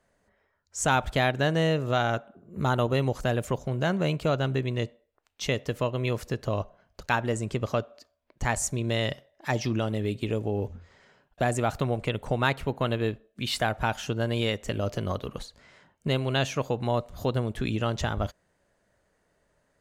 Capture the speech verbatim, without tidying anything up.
صبر کردن و منابع مختلف رو خوندن و اینکه آدم ببینه چه اتفاقی میفته تا قبل از اینکه بخواد تصمیم عجولانه بگیره و بعضی وقتا ممکنه کمک بکنه به بیشتر پخش شدن یه اطلاعات نادرست. نمونهش رو خب ما خودمون تو ایران چند وقت